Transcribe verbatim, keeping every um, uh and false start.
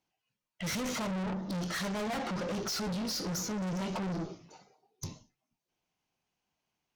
Récemment, il travailla pour Exodus au sein des Inconnus.